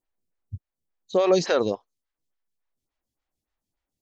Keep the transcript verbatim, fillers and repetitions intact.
Solo hay cerdo.